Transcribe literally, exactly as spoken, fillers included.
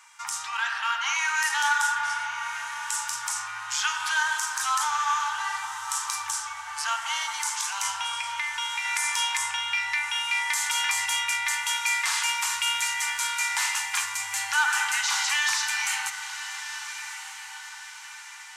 które chroniły nas, żółte kolory zamienił czas. Dalekie ścieżki